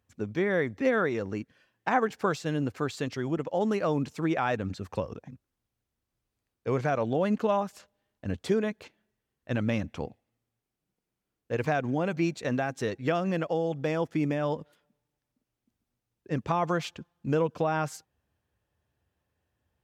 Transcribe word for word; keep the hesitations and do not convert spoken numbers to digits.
the very, very elite. Average person in the first century would have only owned three items of clothing. They would have had a loincloth and a tunic and a mantle. They'd have had one of each, and that's it. Young and old, male, female, impoverished, middle class.